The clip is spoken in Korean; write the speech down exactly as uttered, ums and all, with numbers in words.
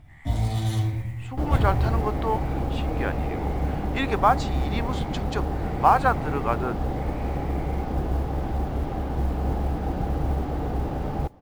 수금을 잘 타는 것도 신기한 일이고, 이렇게 마치 일이 무슨 척척 맞아 들어가듯